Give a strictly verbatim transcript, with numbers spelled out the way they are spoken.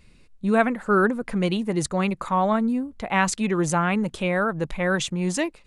You haven't heard of a committee that is going to call on you to ask you to resign the care of the parish music?